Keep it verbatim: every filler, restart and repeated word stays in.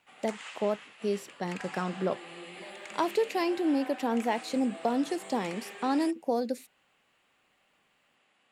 that got his bank account blocked. After trying to make a transaction a bunch of times, Anand called the